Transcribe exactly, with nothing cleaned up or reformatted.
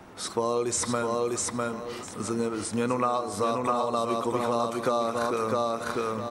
Schválili jsme, schválili jsme změnu na zákona o návykových látkách.